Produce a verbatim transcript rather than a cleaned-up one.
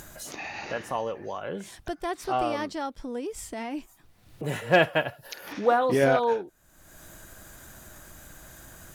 That's all it was. But that's what um, the Agile police say. Well, yeah. so